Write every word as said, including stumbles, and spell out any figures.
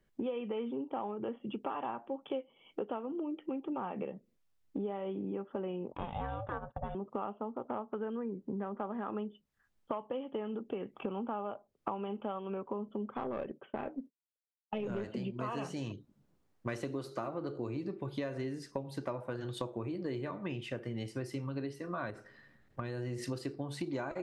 E aí, desde então, eu decidi parar porque eu tava muito, muito magra. E aí eu falei, eu não tava fazendo musculação, só tava fazendo isso. Então eu tava realmente só perdendo peso, porque eu não tava aumentando o meu consumo calórico, sabe? Aí eu ah, decidi entendi. parar. Mas assim, mas você gostava da corrida? Porque às vezes, como você tava fazendo só corrida, e realmente a tendência vai ser emagrecer mais. Mas às vezes, se você conciliar